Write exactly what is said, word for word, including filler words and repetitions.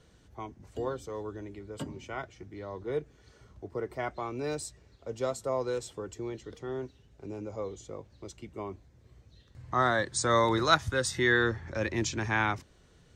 pump before, so we're going to give this one a shot. Should be all good. We'll put a cap on this, adjust all this for a two inch return, and then the hose. So let's keep going. All right, so we left this here at an inch and a half.